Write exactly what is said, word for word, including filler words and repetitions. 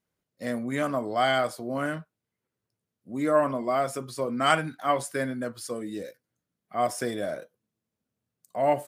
and we on the last one. We are on the last episode. Not an outstanding episode yet. I'll say that. All